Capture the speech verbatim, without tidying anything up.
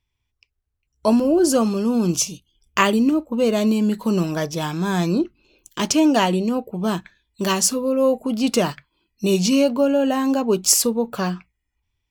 Omuwuzi omulungi alina okubeera n'emikono nga gy'amaanyi ate ng'alina okuba ng'asobola okugita ne gyegolola nga bwe kisoboka.